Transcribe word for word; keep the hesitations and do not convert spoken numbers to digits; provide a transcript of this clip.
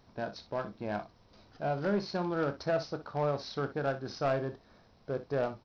that spark gap. Uh, very similar to a Tesla coil circuit, I've decided, but uh,